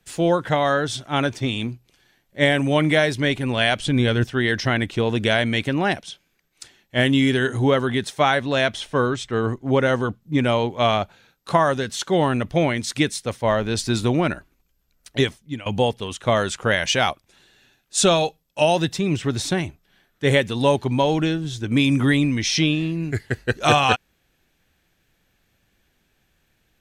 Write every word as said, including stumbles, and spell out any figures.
four cars on a team, and one guy's making laps, and the other three are trying to kill the guy making laps. And you either whoever gets five laps first, or whatever you know uh, car that's scoring the points gets the farthest is the winner. If you know both those cars crash out, so all the teams were the same. They had the locomotives, the Mean Green Machine. Uh,